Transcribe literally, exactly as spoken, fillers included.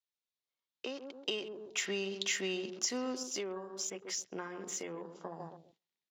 eight eight three three two zero six nine zero four.